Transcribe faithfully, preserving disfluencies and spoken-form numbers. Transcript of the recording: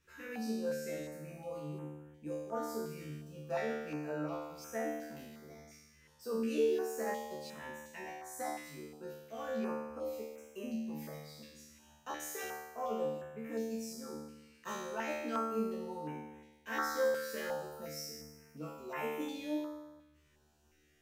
encouraging yourself to be more you, you're also developing a lot of self-confidence. So give yourself a chance and accept you with all your perfect imperfections. Accept all of it because it's you. And right now in the moment, ask yourself the question, not liking you,